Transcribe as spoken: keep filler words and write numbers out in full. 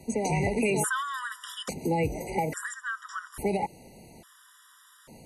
So on, okay, like, have for that.